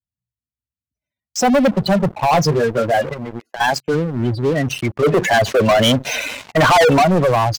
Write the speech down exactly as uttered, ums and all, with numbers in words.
Some of the potential positives are that it may be faster, easier, and cheaper to transfer money and higher money velocity